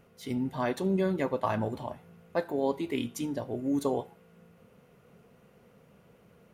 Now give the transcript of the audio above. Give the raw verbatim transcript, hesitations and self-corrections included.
前排中央有個大舞台，不過啲地氈就好污糟